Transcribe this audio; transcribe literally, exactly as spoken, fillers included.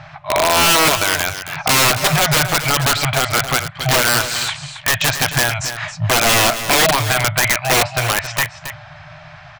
Oh, there it is. Uh, sometimes I put numbers, sometimes I put letters. It just depends. But uh, all of them, if they get lost in my stick,